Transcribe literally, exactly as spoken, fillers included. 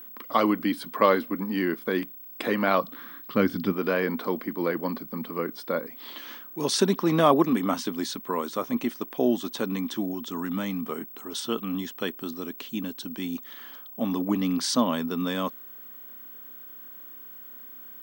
I would be surprised, wouldn't you, if they came out closer to the day and told people they wanted them to vote stay? Well, cynically, no, I wouldn't be massively surprised. I think if the polls are tending towards a Remain vote, there are certain newspapers that are keener to be on the winning side than they are